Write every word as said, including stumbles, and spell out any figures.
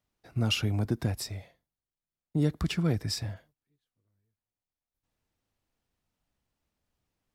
нашої медитації. Як почуваєтеся?